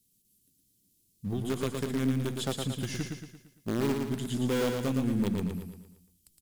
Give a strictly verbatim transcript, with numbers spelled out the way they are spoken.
Бул жака келгенимде чачым түшүп, ооруп бир жылдай абдан уймодум.